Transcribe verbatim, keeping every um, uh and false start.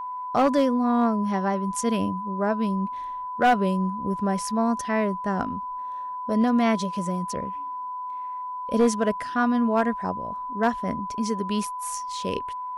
All day long have I been sitting, rubbing, rubbing with my small tired thumb, but no magic has answered. It is but a common water pebble, roughened into the beast's shape.